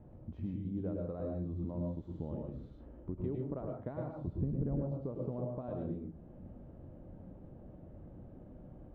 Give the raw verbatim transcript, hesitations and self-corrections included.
de ir atrás dos nossos sonhos. Porque o fracasso sempre é uma situação aparente.